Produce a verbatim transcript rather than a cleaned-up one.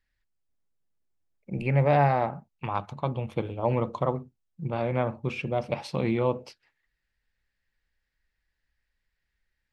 جينا بقى مع التقدم في العمر الكروي، بقينا نخش بقى في إحصائيات.